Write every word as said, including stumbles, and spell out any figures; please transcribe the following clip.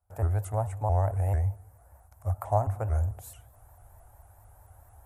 It's much more a confidence